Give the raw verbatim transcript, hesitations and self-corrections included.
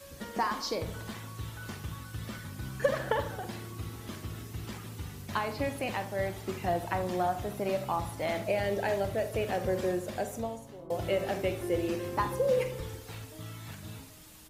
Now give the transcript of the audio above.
Fashion. I chose Saint Edward's because I love the city of Austin. And I love that Saint Edward's is a small school in a big city. That's me.